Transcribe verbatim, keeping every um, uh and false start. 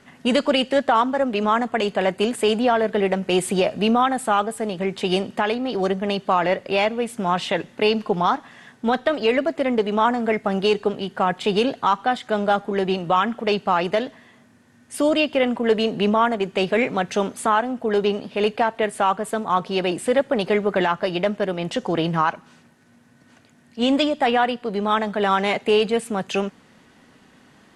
இதுகுறித்து தாம்பரம் விமானப்படை தளத்தில் செய்தியாளர்களிடம் பேசிய விமான சாகச நிகழ்ச்சியின் தலைமை ஒருங்கிணைப்பாளர் ஏர்வைஸ் மார்ஷல் பிரேம்குமார், மொத்தம் எழுபத்தி இரண்டு விமானங்கள் பங்கேற்கும் இக்காட்சியில் ஆகாஷ் கங்கா குழுவின் வான்குடை பாய்தல், சூரிய கிரண் குழுவின் விமான வித்தைகள் மற்றும் சாரங் குழுவின் ஹெலிகாப்டர் சாகசம் ஆகியவை சிறப்பு நிகழ்வுகளாக இடம்பெறும் என்று கூறினார். இந்திய தயாரிப்பு விமானங்களான தேஜஸ் மற்றும்